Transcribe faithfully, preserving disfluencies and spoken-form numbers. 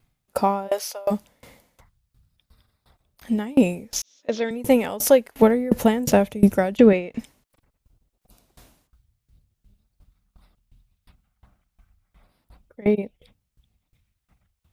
cause, so nice. Is there anything else? Like, what are your plans after you graduate? Great.